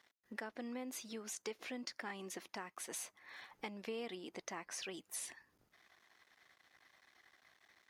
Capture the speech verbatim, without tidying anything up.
Governments use different kinds of taxes and vary the tax rates.